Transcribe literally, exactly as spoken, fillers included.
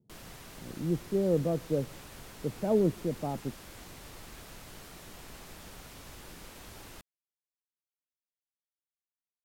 you share about the, the fellowship opportunity.